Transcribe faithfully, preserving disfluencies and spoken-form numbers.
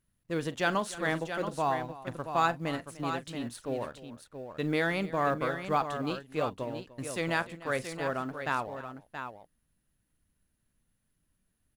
There was a general scramble for the ball, and for five minutes neither team scored. Then Marion Barber dropped a neat field goal, and soon after Gray scored on a foul.